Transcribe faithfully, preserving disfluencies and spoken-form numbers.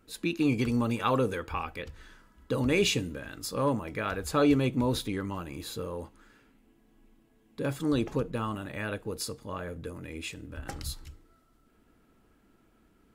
Speaking of getting money out of their pocket, donation bins. Oh my God, it's how you make most of your money. So definitely put down an adequate supply of donation bins.